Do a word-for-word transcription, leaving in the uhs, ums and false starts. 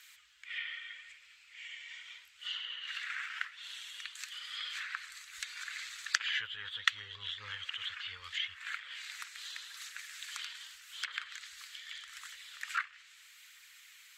Что-то я такие не знаю, кто такие вообще.